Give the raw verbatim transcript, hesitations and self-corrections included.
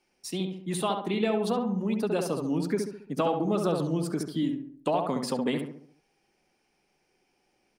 Sim, isso a trilha usa muito dessas músicas, então algumas das músicas que tocam e que são bem